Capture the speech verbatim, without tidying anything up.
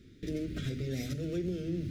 เป็นตายไปแล้วนะเว้ยมึง